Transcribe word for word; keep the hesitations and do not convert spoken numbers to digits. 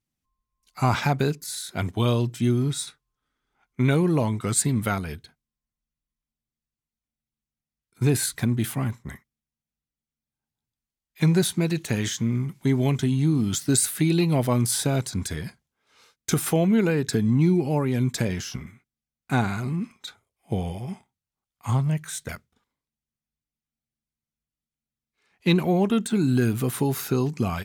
Our habits and worldviews no longer seem valid. This can be frightening. In this meditation, we want to use this feeling of uncertainty to formulate a new orientation and, or, our next step. In order to live a fulfilled life,